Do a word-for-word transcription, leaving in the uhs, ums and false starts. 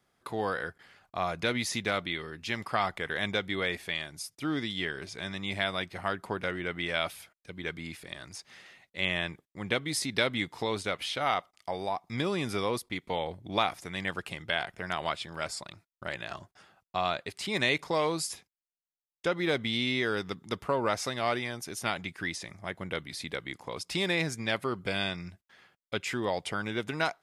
or uh, W C W or Jim Crockett or N W A fans through the years. And then you had like the hardcore W W F, W W E fans. And when W C W closed up shop, a lot, millions of those people left and they never came back. They're not watching wrestling right now. Uh, if T N A closed, W W E or the, the pro wrestling audience, it's not decreasing like when W C W closed. T N A has never been a true alternative. They're not,